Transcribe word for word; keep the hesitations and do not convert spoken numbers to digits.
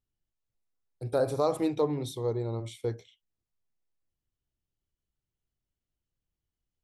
انت انت تعرف مين طب من الصغيرين؟ انا مش فاكر.